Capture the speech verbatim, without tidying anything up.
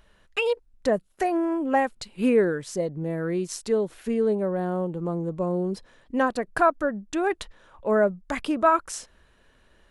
"Ain't a thing left here," said Mary, still feeling around among the bones. "Not a copper doit or a baccy box."